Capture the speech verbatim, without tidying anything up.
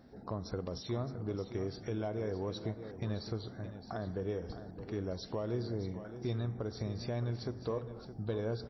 conservación de lo que es el área de bosque en estas eh, veredas, que las cuales eh, tienen presencia en el sector, veredas